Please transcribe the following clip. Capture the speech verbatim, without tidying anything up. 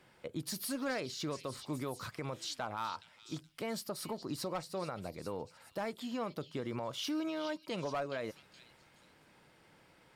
いつつぐらい仕事副業を掛け持ちしたら、一見するとすごく忙しそうなんだけど、大企業の時よりも収入は いってんご 倍ぐらいで